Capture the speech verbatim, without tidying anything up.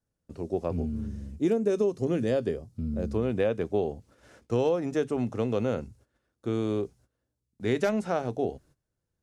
돌고 가고 음. 이런데도 돈을 내야 돼요. 음. 네, 돈을 내야 되고 더 이제 좀 그런 거는 그 내장사하고